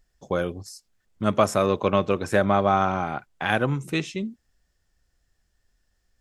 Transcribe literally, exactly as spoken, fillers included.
juegos. Me ha pasado con otro que se llamaba Atom Fishing.